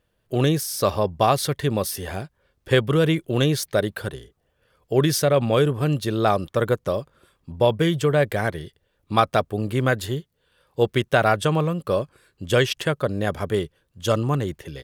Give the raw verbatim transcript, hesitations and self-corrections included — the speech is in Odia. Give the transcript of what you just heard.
ଉଣେଇଶ ଶହ ବାଷଠି ମସିହା ଫେବୃଆରୀ ଉଣେଇଶ ତାରିଖରେ ଓଡ଼ିଶାର ମୟୂରଭଞ୍ଜ ଜିଲ୍ଲା ଅନ୍ତର୍ଗତ ବବେଇଯୋଡ଼ା ଗାଁରେ ମାତା ପୁଙ୍ଗି ମାଝୀ ଓ ପିତା ରାଜମଲଙ୍କ ଜ୍ୟୈଷ୍ଠ କନ୍ୟା ଭାବେ ଜନ୍ମ ନେଇଥିଲେ ।